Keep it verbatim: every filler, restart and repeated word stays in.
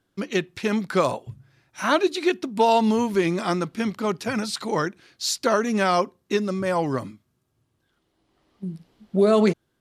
at PIMCO. How did you get the ball moving on the PIMCO tennis court starting out in the mailroom? Well, we